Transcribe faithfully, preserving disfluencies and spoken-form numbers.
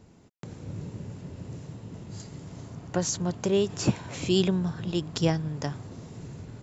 посмотреть фильм легенда